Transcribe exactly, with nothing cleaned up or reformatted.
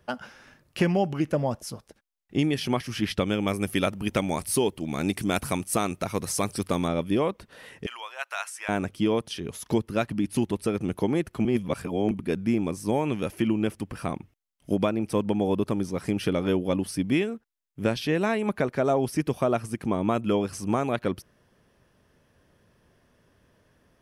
כמו ברית המועצות. אם יש משהו שהשתמר מאז נפילת ברית המועצות, הוא מעניק מעט חמצן תחת הסנקציות המערביות, אלו הרי התעשייה הענקיות שעוסקות רק בייצור תוצרת מקומית, כמיב ואחרון, בגדים, מזון ואפילו נפט ופחם. רובן נמצאות במורדות המזרחים של הרי אורל וסיביר, והשאלה אם הכלכלה הרוסית תוכל להחזיק מעמד לאורך זמן רק על